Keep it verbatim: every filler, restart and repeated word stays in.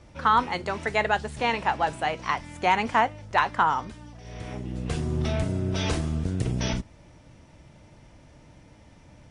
And don't forget about the Scan and Cut website at scan and cut dot com.